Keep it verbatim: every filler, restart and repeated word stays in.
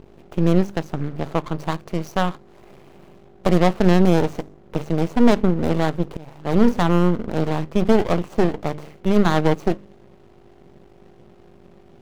de mennesker, som jeg får kontakt til, så er det i hvert fald noget med sms'er med dem, eller vi kan ringe sammen, eller de ved altid, at lige meget hvad tid